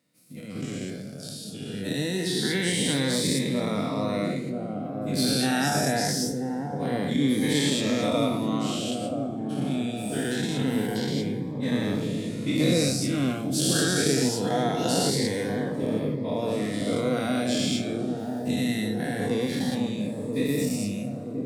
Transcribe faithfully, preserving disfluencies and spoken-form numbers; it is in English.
Because, you know, surface rocks and all your trash and fifteen